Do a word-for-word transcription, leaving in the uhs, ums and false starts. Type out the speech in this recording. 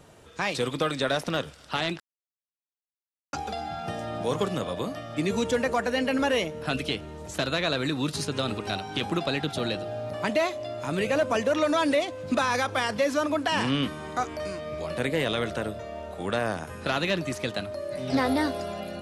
చెరుకు తోటకి జడేస్తున్నారు. బోర్ కొడుతుందా బాబు? ఇన్ని కూర్చుంటే కొట్టదేంటండి మరి? అందుకే సరదాగా అలా వెళ్ళి ఊరు చూసేద్దాం అనుకుంటాను. ఎప్పుడు పల్లెటూరు చూడలేదు. అంటే అమెరికాలో పల్లెటూరులో ఉన్నావు అండి? బాగా పెద్ద దేశం అనుకుంటా. ఒంటరిగా ఎలా వెళ్తారు? కూడా రాధగారిని తీసుకెళ్తాను. నాన్న